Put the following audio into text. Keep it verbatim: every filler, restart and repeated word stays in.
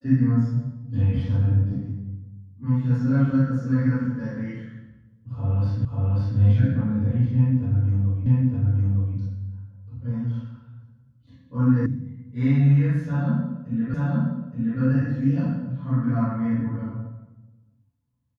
ابتدي مثلا. ماشي تمام ابتدي. ماشي، هسألك شوية أسئلة كده في التاريخ. خلاص خلاص ماشي، حلو. كمان ده تاريخ يعني، تمام يلا بينا تمام يلا بينا. ماشي، قول لي يا سيدي، ايه هي السنة اللي ب... اللي بدأت فيها الحرب العالمية الأولى؟